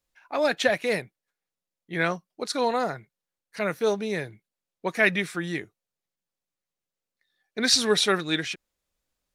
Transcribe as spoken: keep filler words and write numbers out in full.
I want to check in. You know, what's going on? Kind of fill me in. What can I do for you? And this is where servant leadership